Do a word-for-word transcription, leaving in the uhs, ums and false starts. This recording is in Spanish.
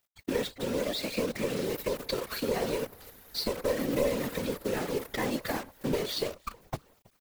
Los primeros ejemplos del efecto Giallo se pueden ver en la película británica Berserk.